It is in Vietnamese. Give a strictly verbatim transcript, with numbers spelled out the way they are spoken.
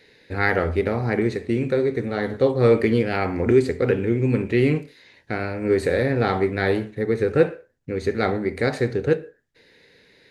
Hai rồi khi đó hai đứa sẽ tiến tới cái tương lai tốt hơn, kiểu như là mỗi đứa sẽ có định hướng của mình riêng. À, người sẽ làm việc này theo cái sở thích, người sẽ làm cái việc khác theo sở thích.